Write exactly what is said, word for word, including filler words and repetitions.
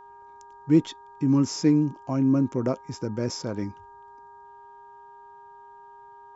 Which Emulsying Ointment product is the best selling?